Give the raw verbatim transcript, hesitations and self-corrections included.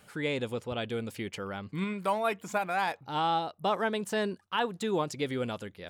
creative with what I do in the future, Rem. Mm, don't like the sound of that. Uh, but Remington, I do want to give you another gift.